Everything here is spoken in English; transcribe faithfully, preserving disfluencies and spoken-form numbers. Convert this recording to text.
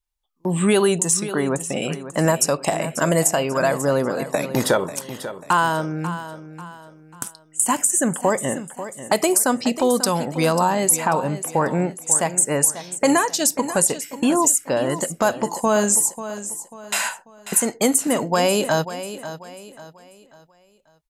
really disagree really with disagree me, with and that's okay. And that's I'm okay. going to tell you what I really, really think. You tell them. Um, um, Sex is important. Sex is important. I think some people think some don't people realize don't how important, important sex is. And not just because not just it feels good, feels but because, because it's an intimate way of